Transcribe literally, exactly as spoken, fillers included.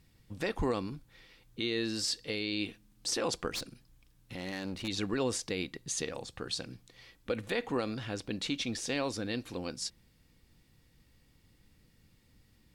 Vikram is a salesperson, and he's a real estate salesperson. But Vikram has been teaching sales and influence